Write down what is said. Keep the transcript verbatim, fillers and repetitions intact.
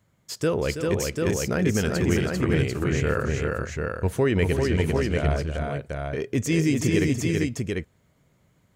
Still like, still it's, like, it's like ninety minutes away for sure, for sure, for sure. Before you make it, before you make it like that, it's easy to get, it's easy to get a.